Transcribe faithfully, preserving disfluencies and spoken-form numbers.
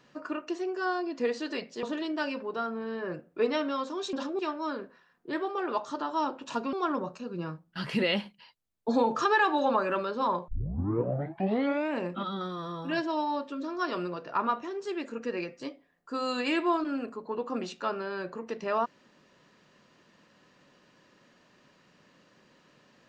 그렇게 생각이 될 수도 있지. 거슬린다기보다는 왜냐면 성시 한국이 형은 일본말로 막 하다가 또 자기 말로 막 해 그냥. 아 그래? 어 카메라 보고 막 이러면서 해. 어어어어. 그래서 좀 상관이 없는 것 같아. 아마 편집이 그렇게 되겠지? 그 일본 그 고독한 미식가는 그렇게 대화